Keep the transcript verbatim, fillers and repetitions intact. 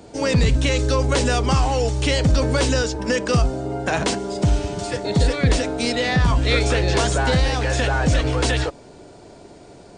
When they can't gorilla, my whole camp gorillas, nigga. check, check, check it out. Check my style. Check, check, check.